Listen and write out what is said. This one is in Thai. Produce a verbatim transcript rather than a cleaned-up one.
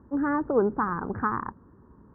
ห้าศูนย์สามค่ะ